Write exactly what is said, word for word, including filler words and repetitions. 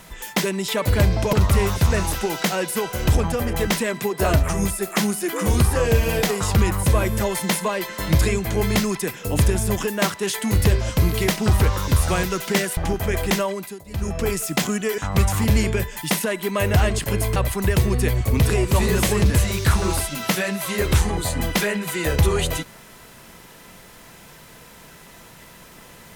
Denn ich hab keinen Bock in Flensburg, also runter mit dem Tempo, dann cruise, cruise, cruise. Ich mit zweitausendzwei Umdrehung pro Minute auf der Suche nach der Stute und geb Hufe in zweihundert P S Puppe, genau unter die Lupe ist sie Brüde mit viel Liebe. Ich zeige meine Einspritz ab von der Route und dreh noch wir eine Runde. Wir sind die Coolsten, wenn wir cruisen, wenn wir durch die